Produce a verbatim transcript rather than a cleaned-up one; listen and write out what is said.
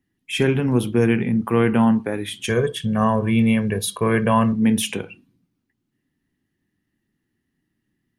Sheldon was buried in Croydon Parish Church, now renamed as Croydon Minster.